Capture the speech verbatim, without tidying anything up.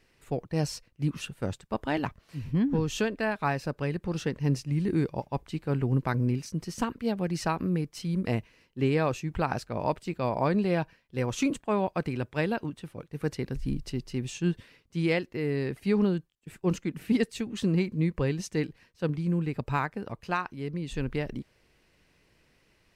får deres livs første par briller. Mm-hmm. På søndag rejser brilleproducent Hans Lilleø og optiker Lone Bang Nielsen til Zambia, hvor de sammen med et team af læger og sygeplejersker og optikere og øjenlæger laver synsprøver og deler briller ud til folk. Det fortæller de til T V Syd. De er alt øh, fire hundrede, undskyld, fire tusind helt nye brillestel, som lige nu ligger pakket og klar hjemme i Sønderbjerg.